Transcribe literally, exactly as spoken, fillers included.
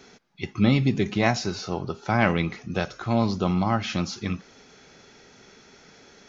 It may be the gases of the firing that caused the Martians in